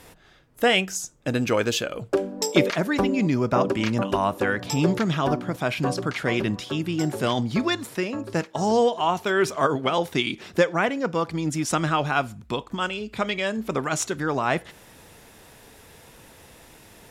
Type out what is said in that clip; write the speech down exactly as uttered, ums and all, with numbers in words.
Thanks, and enjoy the show. If everything you knew about being an author came from how the profession is portrayed in T V and film, you would think that all authors are wealthy, that writing a book means you somehow have book money coming in for the rest of your life.